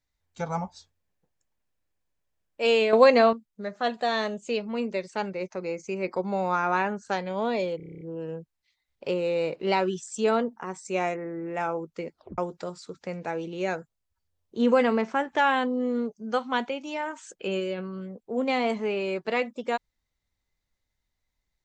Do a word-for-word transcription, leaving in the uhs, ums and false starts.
¿Qué ramas? Eh, bueno, me faltan, sí, es muy interesante esto que decís de cómo avanza, ¿no? El, eh, la visión hacia el- la aute- autosustentabilidad. Y bueno, me faltan dos materias. Em, una es de práctica